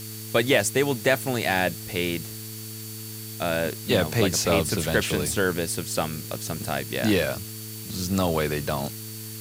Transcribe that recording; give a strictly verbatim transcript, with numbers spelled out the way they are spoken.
But yes, they will definitely add paid. Uh, you yeah, know, paid like a subs paid subscription eventually. Service of some of some type. Yeah. Yeah. There's no way they don't.